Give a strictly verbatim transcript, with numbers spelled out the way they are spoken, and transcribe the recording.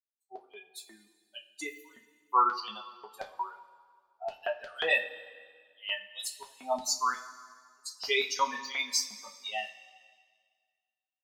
ported to a different version of the contemporary uh, that they're in. And what's playing on the screen? It's J. Jonah Jameson from The End.